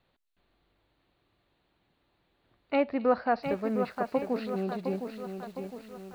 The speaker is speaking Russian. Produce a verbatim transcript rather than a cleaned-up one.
эй ты блохастая вонючка покушать не иди